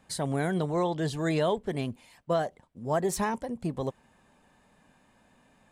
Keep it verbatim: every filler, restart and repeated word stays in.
somewhere and the world is reopening. But what has happened? People